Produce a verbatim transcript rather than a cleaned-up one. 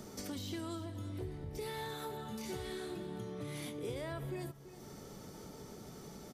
for sure. Downtown, everything.